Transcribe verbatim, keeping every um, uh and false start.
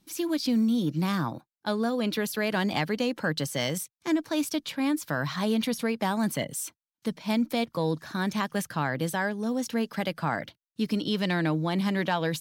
See what you need now. A low interest rate on everyday purchases and a place to transfer high interest rate balances. The PenFed Gold Contactless Card is our lowest rate credit card. You can even earn a one hundred dollars